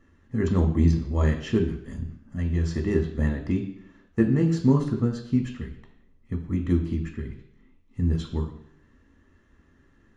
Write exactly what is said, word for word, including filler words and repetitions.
There is no reason why it shouldn't have been. I guess it is vanity that makes most of us keep straight, if we do keep straight in this world.